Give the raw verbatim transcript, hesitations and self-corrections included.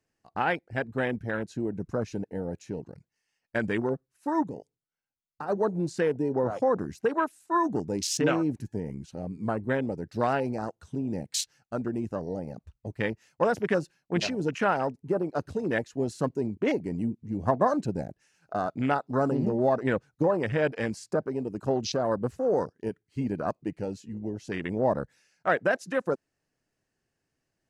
I had grandparents who were Depression-era children, and they were frugal. I wouldn't say they were right. hoarders. They were frugal. They saved no. things. Um, my grandmother drying out Kleenex underneath a lamp, okay? Well, that's because when yeah. she was a child, getting a Kleenex was something big, and you, you hung on to that. Uh, not running mm-hmm. the water, you know, going ahead and stepping into the cold shower before it heated up because you were saving water. All right, that's different.